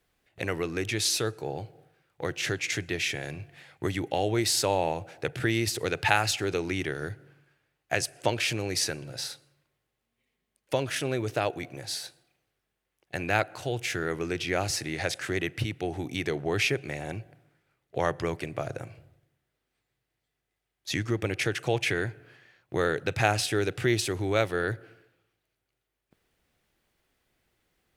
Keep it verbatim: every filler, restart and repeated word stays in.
in a religious circle or church tradition where you always saw the priest or the pastor or the leader as functionally sinless, functionally without weakness. And that culture of religiosity has created people who either worship man or are broken by them. So you grew up in a church culture where the pastor or the priest or whoever